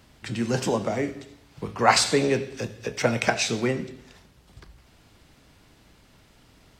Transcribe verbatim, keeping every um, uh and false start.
can do little about. We're grasping at, at, at trying to catch the wind.